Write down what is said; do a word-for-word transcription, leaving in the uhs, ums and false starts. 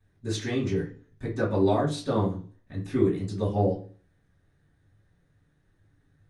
The stranger picked up a large stone and threw it into the hole.